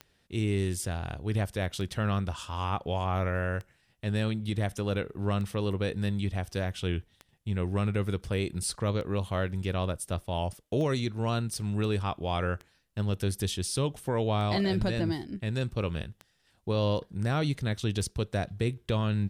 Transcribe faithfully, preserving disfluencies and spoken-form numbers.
is uh, we'd have to actually turn on the hot water, and then you'd have to let it run for a little bit, and then you'd have to actually, you know, run it over the plate and scrub it real hard and get all that stuff off. Or you'd run some really hot water and let those dishes soak for a while. And then and put then, them in. And then put them in. Well, now you can actually just put that baked on